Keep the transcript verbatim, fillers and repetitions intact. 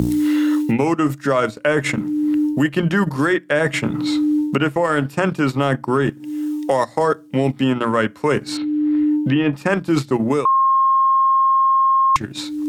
Motive drives action. We can do great actions, but if our intent is not great, our heart won't be in the right place. The intent is the will.